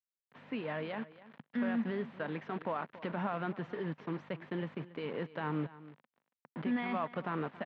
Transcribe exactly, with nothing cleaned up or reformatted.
serie för mm. att visa liksom på att det behöver inte se ut som Sex and the City, utan det Nej. kan vara på ett annat sätt.